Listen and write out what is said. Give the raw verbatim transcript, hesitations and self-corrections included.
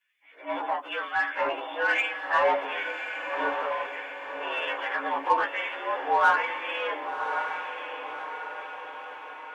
Compartir más religiones, a veces incluso eh, sacando un poco el Facebook o a veces